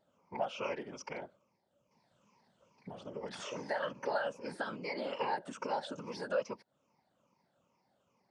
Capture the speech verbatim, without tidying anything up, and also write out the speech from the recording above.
Машаринская. Можно говорить. Да, класс, на самом деле. А ты сказал, что ты будешь задавать вопрос.